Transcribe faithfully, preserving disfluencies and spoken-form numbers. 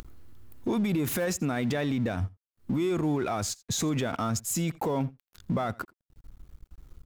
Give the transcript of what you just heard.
who be di first Naija leader wey role as soldier and still come back